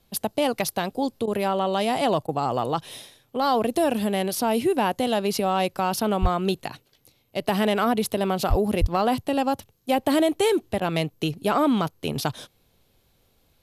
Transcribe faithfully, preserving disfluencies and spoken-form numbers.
pelkästään kulttuurialalla ja elokuva-alalla. Lauri Törhönen sai hyvää televisioaikaa sanomaan mitä? Että hänen ahdistelemansa uhrit valehtelevat ja että hänen temperamentti ja ammattinsa